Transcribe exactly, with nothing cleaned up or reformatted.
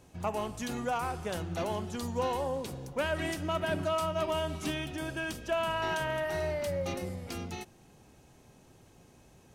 I want to rock and I want to roll. Where is my babe? 'Cause I want to do the jive.